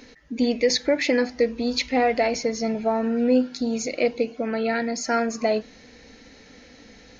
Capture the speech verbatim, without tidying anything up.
The description of the beach paradises in Valmiki's epic Ramayana sounds like